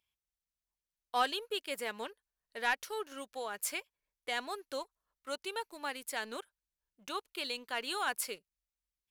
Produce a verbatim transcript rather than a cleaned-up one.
অলিম্পিকে যেমন রাঠৌড় রুপো আছে, তেমন তো প্রতিমা কুমারী চানুর ডোপ কেলেঙ্কারিও আছে